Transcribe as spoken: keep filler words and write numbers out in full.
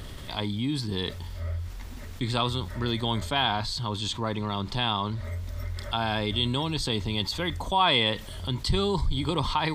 I used it because I wasn't really going fast. I was just riding around town. I didn't notice anything. It's very quiet until you go to highway